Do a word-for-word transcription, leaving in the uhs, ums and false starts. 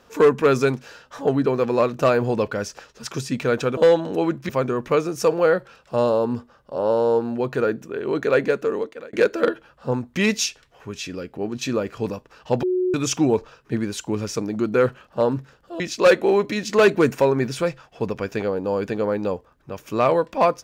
for a present. Oh, we don't have a lot of time. Hold up, guys. Let's go see. Can I try to um? What would be find her a present somewhere? Um um. What could I what could I get her? What could I get her? Um, Peach. What would she like? What would she like? Hold up. I'll go to the school. Maybe the school has something good there. Um, Peach like. What would Peach like? Wait, follow me this way. Hold up. I think I might know. I think I might know. Now flower pots.